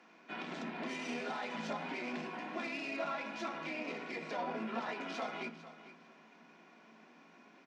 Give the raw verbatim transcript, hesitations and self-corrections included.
We like trucking, we like trucking, if you don't like trucking.